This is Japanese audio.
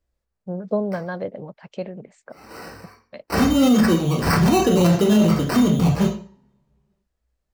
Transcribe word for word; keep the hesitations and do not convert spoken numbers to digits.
どんな鍋でも炊けるんですか？長くね、長くね、やってないですけど、多分焼く。